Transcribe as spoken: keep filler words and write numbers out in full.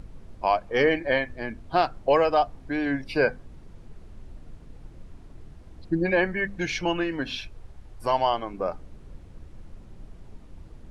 Ha, en en en. Ha, orada bir ülke. Çin'in en büyük düşmanıymış zamanında.